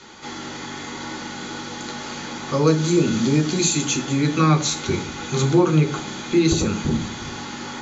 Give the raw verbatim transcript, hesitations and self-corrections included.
аладдин две тысячи девятнадцатый сборник песен